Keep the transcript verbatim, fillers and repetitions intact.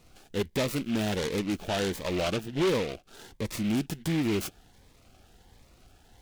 It doesn't matter. It requires a lot of will, but you need to do this